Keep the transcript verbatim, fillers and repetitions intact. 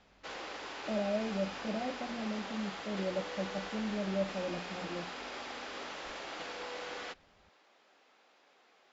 Para ellos era eternamente un misterio la exaltación gloriosa de la carne.